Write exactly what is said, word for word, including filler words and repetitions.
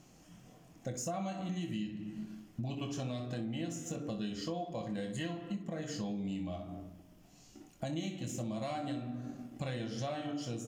Таксама і левіт, будучы на тым месцы, падышоў, паглядзеў і прайшоў міма. А нейкі самаранін, праязджаючы,